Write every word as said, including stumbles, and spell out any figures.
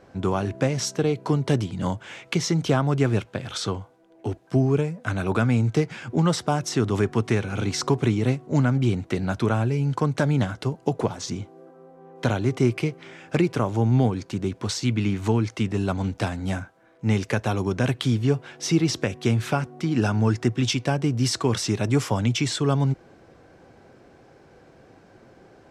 do alpestre e contadino che sentiamo di aver perso, oppure, analogamente, uno spazio dove poter riscoprire un ambiente naturale incontaminato o quasi. Tra le teche ritrovo molti dei possibili volti della montagna. Nel catalogo d'archivio si rispecchia infatti la molteplicità dei discorsi radiofonici sulla montagna.